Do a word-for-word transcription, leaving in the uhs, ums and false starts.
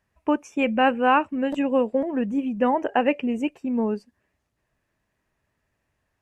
Potiers bavards mesureront le dividende avec les ecchymoses.